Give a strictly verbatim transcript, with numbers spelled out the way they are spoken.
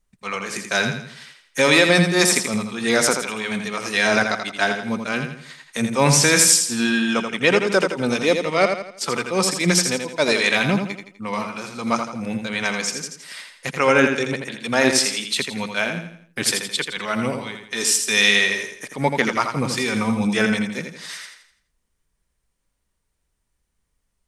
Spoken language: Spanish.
colores y tal. Eh, obviamente, si cuando tú llegas a Perú, obviamente vas a llegar a la capital como tal. Entonces, lo primero que te recomendaría probar, sobre todo si vienes en época de verano, que lo, es lo más común también a veces, es probar el, tema el tema del ceviche como tal. El ceviche peruano, este, es como que lo más conocido, ¿no? Mundialmente.